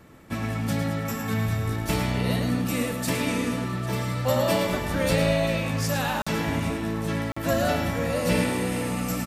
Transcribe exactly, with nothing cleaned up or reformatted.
And give to you all the praise I